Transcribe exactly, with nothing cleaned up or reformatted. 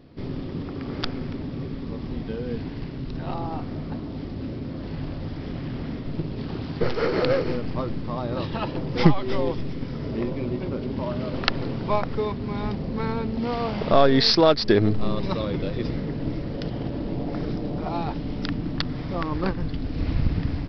What's he doing? Ah. He's going to poke fire. Fuck off. He's going to be putting fire up. Fuck off, man. Man, no. Oh, you sludged him. Oh, sorry, Dave. Ah. Oh, man.